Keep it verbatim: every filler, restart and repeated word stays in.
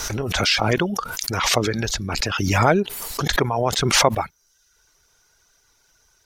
eine Unterscheidung nach verwendetem Material und gemauertem Verband.